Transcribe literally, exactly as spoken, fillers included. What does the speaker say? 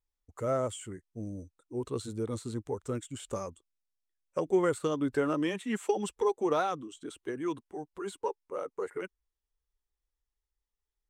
o Cássio e com outras lideranças importantes do Estado. Então, conversando internamente, e fomos procurados nesse período por, por praticamente